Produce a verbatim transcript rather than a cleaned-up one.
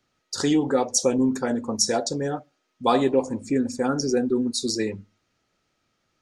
Trio gab zwar nun keine Konzerte mehr, war jedoch in vielen Fernsehsendungen zu sehen.